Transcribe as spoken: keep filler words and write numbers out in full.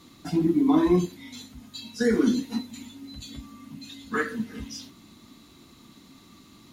I can give you money. Say it with me. Recompense.